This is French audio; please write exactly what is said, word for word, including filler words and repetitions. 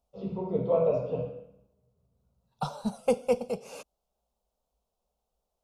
Il faut que toi t'aspires.